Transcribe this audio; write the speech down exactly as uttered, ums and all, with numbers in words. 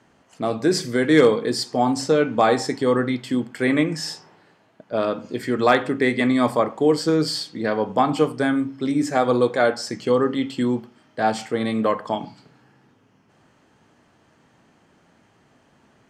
Now this video is sponsored by SecurityTube Trainings. Uh, if you'd like to take any of our courses, we have a bunch of them. Please have a look at security tube dash training dot com.